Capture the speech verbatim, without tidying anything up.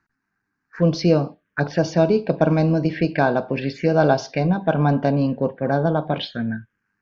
Funció: accessori que permet modificar la posició de l'esquena per mantenir incorporada la persona.